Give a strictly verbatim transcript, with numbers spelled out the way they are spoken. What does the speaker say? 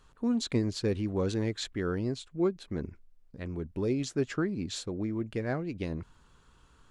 Coonskin said he was an experienced woodsman and would blaze the trees so we would get out again.